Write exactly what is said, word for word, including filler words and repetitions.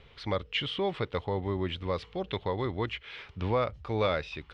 смарт-часов. Это Huawei Watch два Sport и Huawei Watch два Classic.